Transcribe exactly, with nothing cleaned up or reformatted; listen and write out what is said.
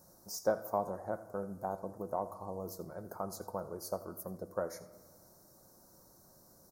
Stepfather Hepburn battled with alcoholism and consequently suffered from depression.